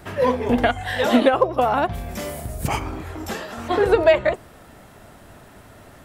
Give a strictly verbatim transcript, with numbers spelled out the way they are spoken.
No. No. Noah. This is embarrassing.